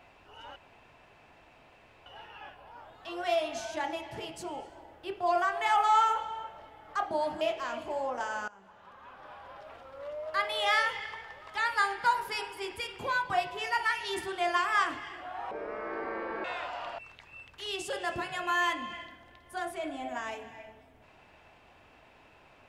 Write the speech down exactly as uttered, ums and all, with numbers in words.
因为选的退出，伊无人了咯，啊无迄也好啦。安尼啊，敢人当是毋是真看袂起咱咱义顺的人啊？义顺的朋友们，这些年来，